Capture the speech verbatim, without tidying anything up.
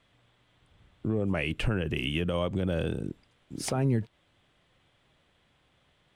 ruin my eternity. You know, I'm gonna sign your